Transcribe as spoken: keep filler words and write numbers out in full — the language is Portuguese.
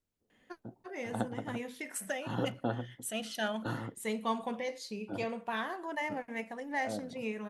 Beleza, né? Aí eu fico sem, sem chão, sem como competir, que eu não pago, né? Vai ver que ela investe um dinheiro